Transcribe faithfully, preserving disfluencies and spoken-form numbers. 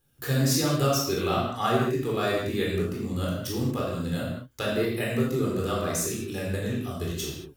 ഘനശ്യാം ദാസ് ബിർള ആയിരത്തി തൊള്ളായിരത്തി എൺപത്തിമൂന്ന് ജൂൺ പതിനൊന്നിന് തന്റെ എൺപത്തിയൊൻപതാം വയസ്സിൽ ലണ്ടനിൽ അന്തരിച്ചു.